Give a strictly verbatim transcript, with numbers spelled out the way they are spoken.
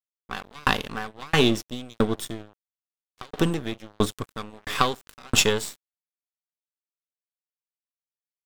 My why? My why is being able to help individuals become more health conscious